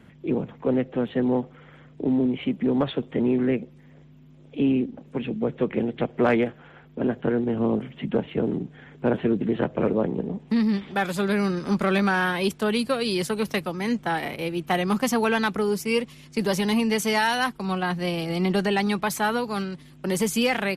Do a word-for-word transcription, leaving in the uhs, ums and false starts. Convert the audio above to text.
Y bueno, con esto hacemos un municipio más sostenible y por supuesto que nuestras playas van a estar en mejor situación para ser utilizadas para el baño, ¿no? Uh-huh. Va a resolver un, un problema histórico y eso que usted comenta, evitaremos que se vuelvan a producir situaciones indeseadas como las de, de enero del año pasado con, con ese cierre